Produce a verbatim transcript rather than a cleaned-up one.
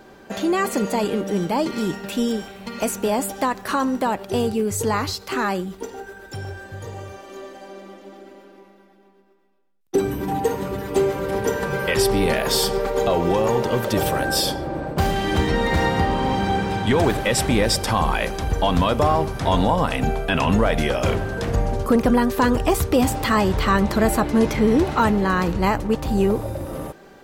ที่น่าสนใจอื่นๆได้อีกที่ เอส บี เอส ดอท คอม ดอท เอ ยู สแลช ไทยเอส บี เอส A world of difference. You're with เอส บี เอส Thai on mobile, online and on radio. คุณกำลังฟัง เอส บี เอส ไทยทางโทรศัพท์มือถือออนไลน์และวิทยุ